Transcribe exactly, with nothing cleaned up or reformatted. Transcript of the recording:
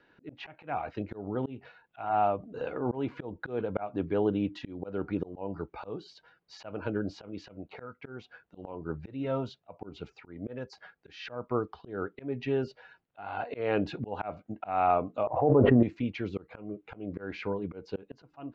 check it out. I think you'll really, uh, really feel good about the ability to, whether it be the longer posts, seven hundred seventy-seven characters, the longer videos, upwards of three minutes, the sharper, clearer images, uh, and we'll have uh, a whole bunch of new features that are coming coming very shortly. But it's a it's a fun